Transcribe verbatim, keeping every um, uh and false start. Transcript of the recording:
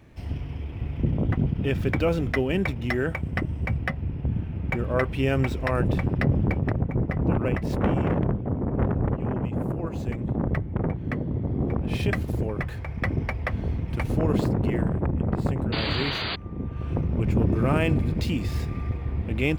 if it doesn't go into gear, your R P Ms aren't the right speed, you will be forcing the shift fork to force the gear into synchronization, which will grind the teeth against